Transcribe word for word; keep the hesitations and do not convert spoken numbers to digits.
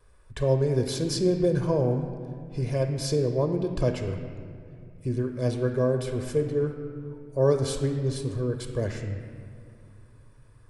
He told me that since he had been home, he hadn't seen a woman to touch her, either as regards her figure or the sweetness of her expression.